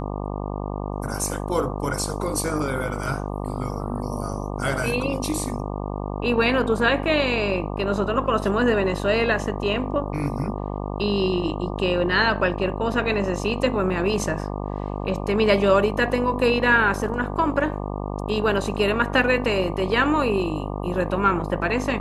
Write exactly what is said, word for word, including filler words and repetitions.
Gracias por, por esos consejos, de verdad. Lo, lo agradezco Sí. muchísimo. Y bueno, tú sabes que, que nosotros nos conocemos desde Venezuela hace tiempo Ujú. y, y que nada, cualquier cosa que necesites, pues me avisas. Este, mira, yo ahorita tengo que ir a hacer unas compras y bueno, si quieres más tarde te, te llamo y, y retomamos, ¿te parece?